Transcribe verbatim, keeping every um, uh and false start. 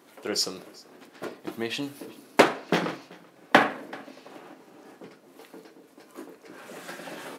There is some information.